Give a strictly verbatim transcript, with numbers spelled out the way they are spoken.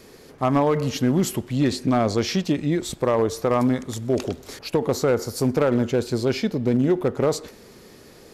Аналогичный выступ есть на защите и с правой стороны сбоку. Что касается центральной части защиты, до нее как раз